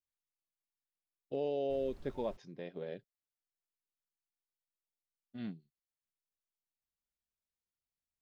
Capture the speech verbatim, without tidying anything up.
어, 될 것 같은데, 왜? 음,